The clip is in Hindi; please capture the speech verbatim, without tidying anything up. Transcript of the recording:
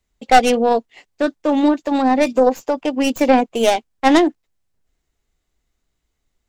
करी वो, तो तुम और तुम्हारे दोस्तों के बीच रहती है है ना?